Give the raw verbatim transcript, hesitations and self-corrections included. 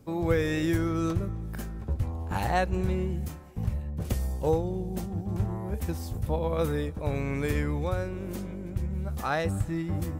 The way you look at me, oh, it's for the only one I see.